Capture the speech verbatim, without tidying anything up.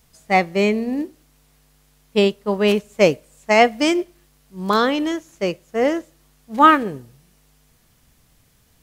seven, take away six. seven minus six is one.